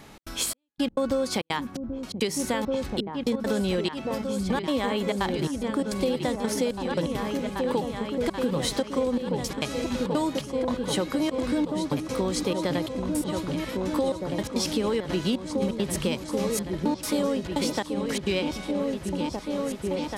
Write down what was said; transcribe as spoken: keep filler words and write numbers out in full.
非正規労働者や出産、育児などにより長い間離職していた女性などに国家資格の取得を目指して長期の職業訓練を実行していただきます。高度な知識及び技術を身につけ、専門性を生かした職種へ